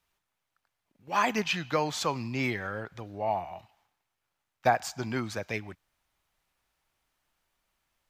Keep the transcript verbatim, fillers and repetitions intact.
Why did you go so near the wall? That's the news that they would.